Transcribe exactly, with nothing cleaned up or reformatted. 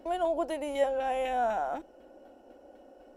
ไม่รู้กูจะดียังไงอ่ะ